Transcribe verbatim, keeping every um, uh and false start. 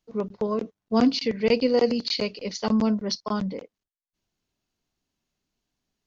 report, one should regularly check if someone responded.